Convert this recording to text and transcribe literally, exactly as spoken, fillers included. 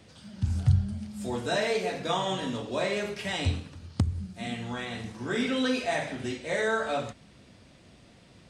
For they have gone in the way of Cain, and ran greedily after the error of